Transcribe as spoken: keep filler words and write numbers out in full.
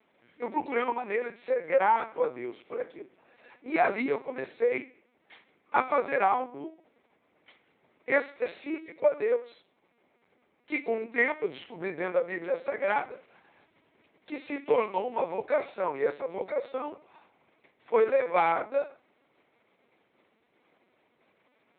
Eu procurei uma maneira de ser grato a Deus por aquilo. E ali eu comecei a fazer algo específico a Deus, que com o tempo eu descobri dentro da Bíblia Sagrada, que se tornou uma vocação. E essa vocação foi levada